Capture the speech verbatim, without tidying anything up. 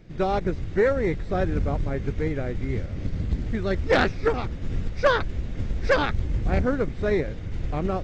The dog is very excited about my debate idea. He's like, yes, shock, shock, shock. I heard him say it. I'm not